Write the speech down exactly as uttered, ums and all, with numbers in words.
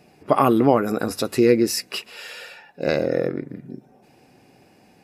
på allvar en, en strategisk eh,